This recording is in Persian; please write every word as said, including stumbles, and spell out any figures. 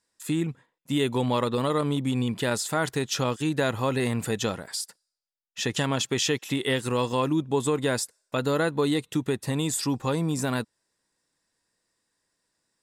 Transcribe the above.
فیلم دیگو مارادونا را می‌بینیم که از فرط چاقی در حال انفجار است. شکمش به شکلی اغراق‌آلود بزرگ است و دارد با یک توپ تنیس روپایی می‌زند